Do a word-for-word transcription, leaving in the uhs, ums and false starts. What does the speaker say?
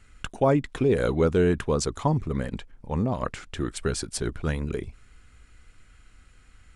quite clear whether it was a compliment or not to express it so plainly.